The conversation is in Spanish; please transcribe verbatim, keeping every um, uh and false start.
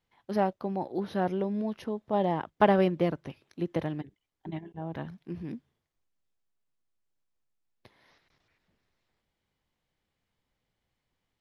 O sea, como usarlo mucho para, para venderte, literalmente, a nivel laboral. Ujú.